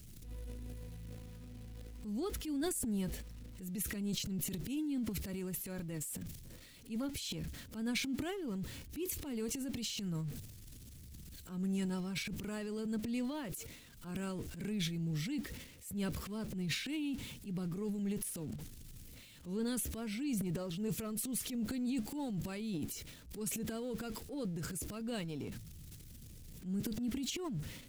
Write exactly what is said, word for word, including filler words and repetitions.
«Водки у нас нет», – с бесконечным терпением повторила стюардесса. «И вообще, по нашим правилам, пить в полете запрещено». «А мне на ваши правила наплевать», – орал рыжий мужик с необхватной шеей и багровым лицом. «Вы нас по жизни должны французским коньяком поить, после того, как отдых испоганили». «Мы тут ни при чем»,